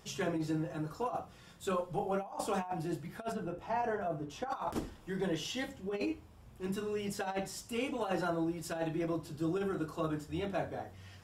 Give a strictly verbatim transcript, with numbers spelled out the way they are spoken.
trimmings and the, and the club. So, but what also happens is because of the pattern of the chop, you're going to shift weight into the lead side, stabilize on the lead side to be able to deliver the club into the impact bag.